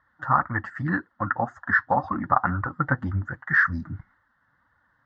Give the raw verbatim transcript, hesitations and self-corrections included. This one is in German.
In der Tat wird viel und oft gesprochen über andere, dagegen wird geschwiegen.